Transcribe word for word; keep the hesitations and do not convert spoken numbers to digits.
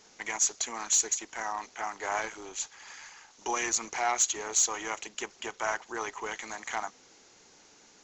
against a two hundred sixty pound pound guy who's blazing past you, so you have to get get back really quick and then kind of